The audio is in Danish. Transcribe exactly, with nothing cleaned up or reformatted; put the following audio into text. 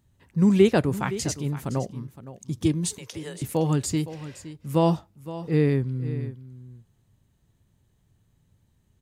Nu ligger du faktisk inden for normen i gennemsnitlighed i forhold til, hvor... Øh,